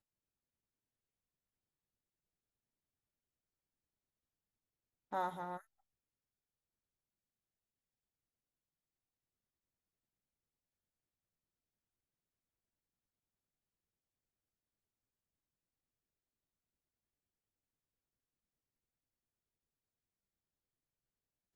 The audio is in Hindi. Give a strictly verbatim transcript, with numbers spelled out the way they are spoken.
हाँ हाँ।